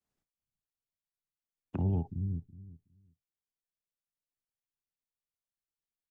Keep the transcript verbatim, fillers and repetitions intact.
Ô louco.